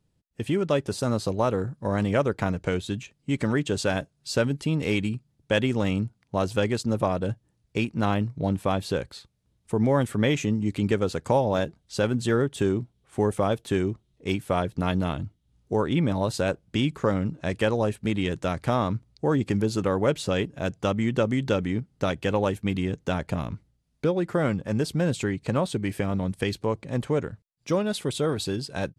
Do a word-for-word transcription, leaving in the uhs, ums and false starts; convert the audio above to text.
If you would like to send us a letter or any other kind of postage, you can reach us at seventeen eighty Betty Lane, Las Vegas, Nevada, eight nine one five six. For more information, you can give us a call at seven zero two, four five two, eight five nine nine or email us at b crone at get a life media dot com, or you can visit our website at w w w dot get a life media dot com. Billy Crone and this ministry can also be found on Facebook and Twitter. Join us for services at